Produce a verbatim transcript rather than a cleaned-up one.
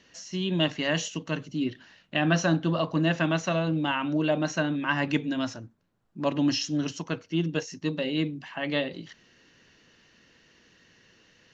ما فيهاش سكر كتير. يعني مثلا تبقى كنافه مثلا معموله مثلا معاها جبنه مثلا، برضو مش من غير سكر كتير، بس تبقى ايه بحاجه